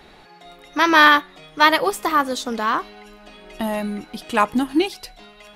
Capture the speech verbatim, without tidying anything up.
Mama, war der Osterhase schon da? Ähm, ich glaube noch nicht.